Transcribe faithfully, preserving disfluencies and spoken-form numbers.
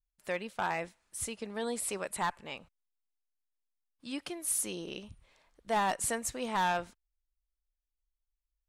thirty-five so you can really see what's happening. You can see that since we have